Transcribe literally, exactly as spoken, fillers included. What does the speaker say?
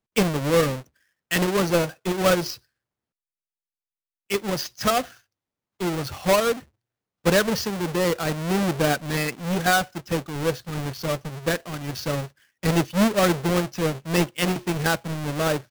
in the world. And it was a, it was, it was tough. It was hard. But every single day, I knew that, man, you have to take a risk on yourself and bet on yourself. And if you are going to make anything happen in your life,